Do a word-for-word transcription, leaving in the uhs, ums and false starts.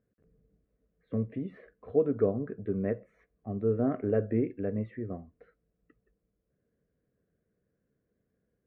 Son fils, Chrodegang de Metz, en devint l'abbé l'année suivante.